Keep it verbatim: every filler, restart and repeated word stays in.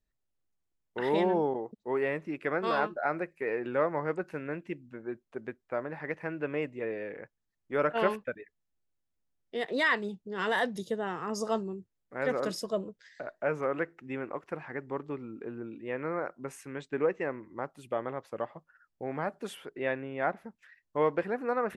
احيانا. اوه أوه، يعني انت كمان اه. عند- عندك اللي هو موهبة ان انت ب- بت... بتعملي حاجات هاند ميد يعني. يورا اه كرافتر يعني. يعني على قدي كده، على صغنن. عايز كريبتر اقول صغنن. عايز اقول لك دي من اكتر الحاجات برضو ال... ال... يعني انا بس مش دلوقتي، انا ما عدتش بعملها بصراحة. وما عدتش يعني عارفة. هو بخلاف ان انا